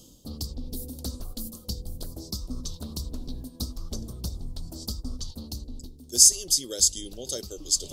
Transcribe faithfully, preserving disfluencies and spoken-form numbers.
The C M C Rescue multi-purpose device